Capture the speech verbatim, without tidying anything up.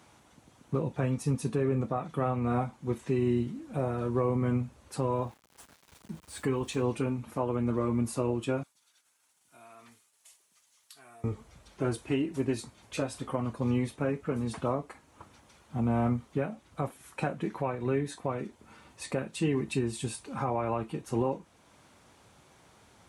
little painting to do in the background there with the uh, Roman tour, school children following the Roman soldier. Um, um, there's Pete with his Chester Chronicle newspaper and his dog. And um, yeah, I've kept it quite loose, quite sketchy, which is just how I like it to look.